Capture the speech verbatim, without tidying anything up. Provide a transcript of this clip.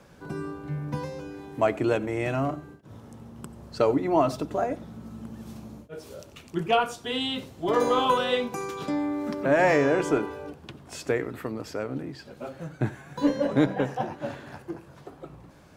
Mikey let me in on it. So you want us to play? That's, uh, we've got speed. We're rolling. Hey, there's a statement from the seventies.